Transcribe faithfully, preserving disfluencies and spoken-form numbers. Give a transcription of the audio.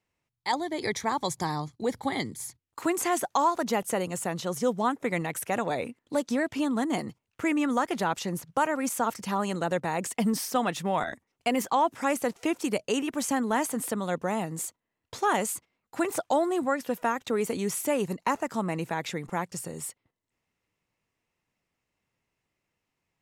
Elevate your travel style with Quince. Quince has all the jet-setting essentials you'll want for your next getaway, like European linen, premium luggage options, buttery soft Italian leather bags, and so much more. And is all priced at fifty to eighty percent less than similar brands. Plus, Quince only works with factories that use safe and ethical manufacturing practices.